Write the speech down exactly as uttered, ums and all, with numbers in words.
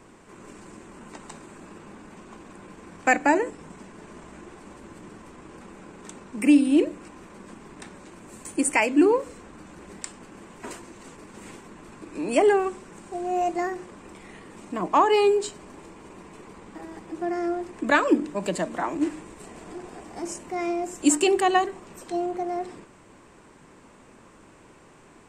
purple, green, sky blue, yellow, yellow. Now orange, uh, brown, brown. Okay, cha brown. Uh, sky, sky. Skin color, skin color.